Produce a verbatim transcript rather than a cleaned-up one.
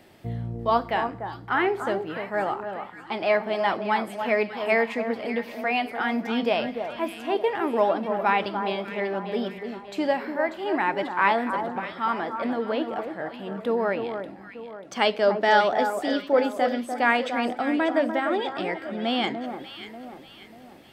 Welcome. Welcome. I'm Sophie Herlock. An airplane that once carried paratroopers into France on D Day has taken a role in providing humanitarian relief to the hurricane-ravaged islands of the Bahamas in the wake of Hurricane Dorian. Tycho Bell, a C forty-seven Skytrain owned by the Valiant Air Command,